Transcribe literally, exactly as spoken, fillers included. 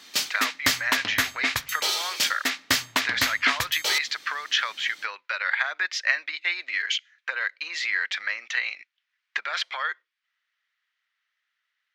to help you manage your weight for the long term. Their psychology-based approach helps you build better habits and behaviors that are easier to maintain. The best part?